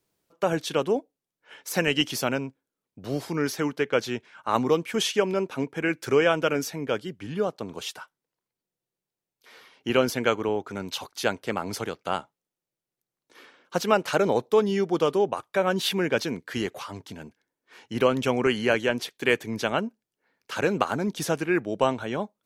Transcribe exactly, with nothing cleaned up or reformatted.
할지라도 새내기 기사는 무훈을 세울 때까지 아무런 표식이 없는 방패를 들어야 한다는 생각이 밀려왔던 것이다. 이런 생각으로 그는 적지 않게 망설였다. 하지만 다른 어떤 이유보다도 막강한 힘을 가진 그의 광기는 이런 경우를 이야기한 책들에 등장한 다른 많은 기사들을 모방하여